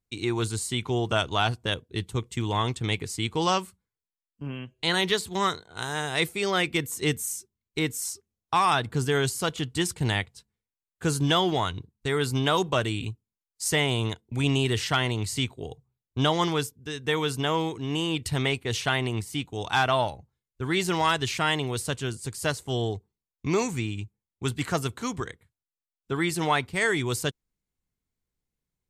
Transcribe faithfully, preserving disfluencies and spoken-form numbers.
it was a sequel that last that it took too long to make a sequel of. Mm-hmm. And I just want, uh, I feel like it's it's it's odd because there is such a disconnect because no one, there is nobody saying we need a Shining sequel. No one was, th- there was no need to make a Shining sequel at all. The reason why The Shining was such a successful movie was because of Kubrick. The reason why Carrie was such